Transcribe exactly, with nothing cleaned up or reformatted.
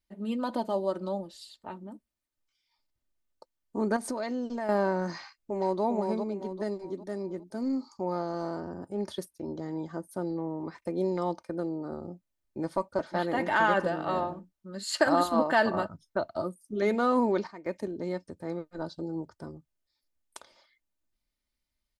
مين ما تطورناش، فاهمة؟ وده سؤال آه، وموضوع مهم جدا جدا جدا و interesting. يعني حاسة انه محتاجين نقعد كده ن- نفكر فعلا ايه محتاج الحاجات قعدة، اللي اه مش مش اه مكالمة. ف- في أصلنا والحاجات اللي هي بتتعمل عشان المجتمع.